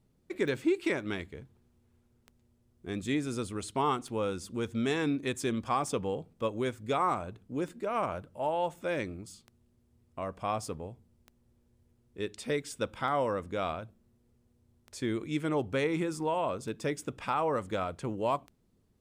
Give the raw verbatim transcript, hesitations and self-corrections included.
make it if he can't make it? And Jesus' response was, with men it's impossible, but with God, with God, all things are possible. It takes the power of God to even obey his laws. It takes the power of God to walk